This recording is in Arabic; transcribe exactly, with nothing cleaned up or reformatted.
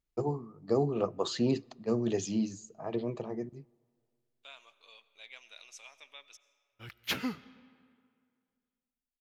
جو جو ل- بسيط، جو لذيذ، عارف انت الحاجات دي. فاهمك اه، لا جامده، انا صراحه بقى بس